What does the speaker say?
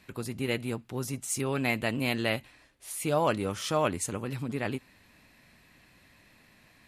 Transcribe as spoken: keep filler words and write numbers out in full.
per così dire, di opposizione, Daniele Scioli o Scioli, se lo vogliamo dire lì.